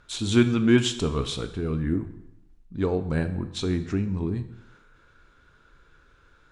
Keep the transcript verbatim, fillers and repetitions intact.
'Tis in the midst of us, I tell you," the old man would say dreamily.